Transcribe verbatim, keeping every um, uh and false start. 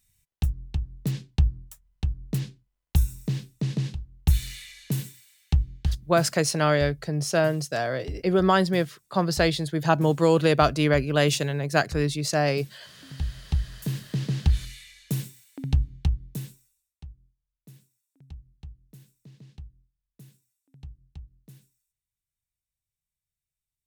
Worst case scenario concerns there. It, it reminds me of conversations we've had more broadly about deregulation, and exactly as you say,